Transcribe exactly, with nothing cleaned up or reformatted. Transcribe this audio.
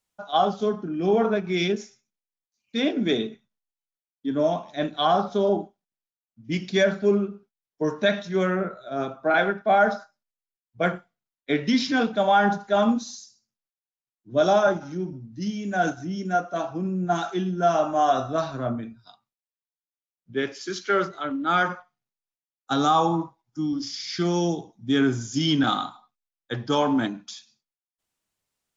also to lower the gas same way, you know, and also be careful, protect your uh, private parts. But additional commands comes, wala yubdina zinatahunna illa ma zahra minha. That sisters are not allowed to show their zina, adornment,